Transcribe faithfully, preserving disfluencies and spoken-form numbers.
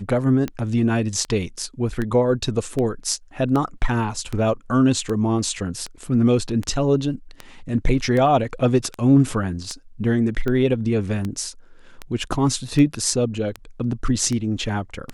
government of the United States with regard to the forts had not passed without earnest remonstrance from the most intelligent and patriotic of its own friends during the period of the events which constitute the subject of the preceding chapter.